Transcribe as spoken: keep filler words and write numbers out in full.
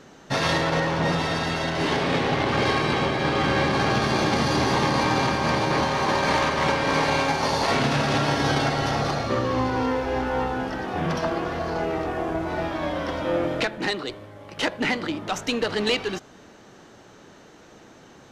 Captain Henry, Captain Henry, das Ding da drin lebt und es